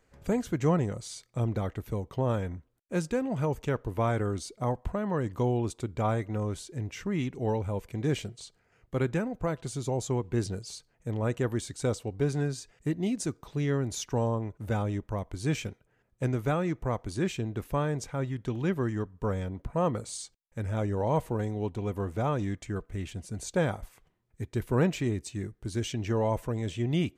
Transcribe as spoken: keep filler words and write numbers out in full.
Thanks for joining us. I'm Doctor Phil Klein. As dental healthcare providers, our primary goal is to diagnose and treat oral health conditions. But a dental practice is also a business, and like every successful business, it needs a clear and strong value proposition. And the value proposition defines how you deliver your brand promise, and how your offering will deliver value to your patients and staff. It differentiates you, positions your offering as unique,